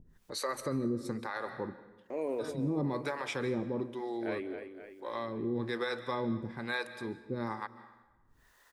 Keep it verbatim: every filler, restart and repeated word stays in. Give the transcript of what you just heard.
مسافات تانية لسه انت عارف برضه. بس ان هو اه. مقضيها مشاريع برضه و- ايوه. و- وواجبات بقى وامتحانات وبتاع.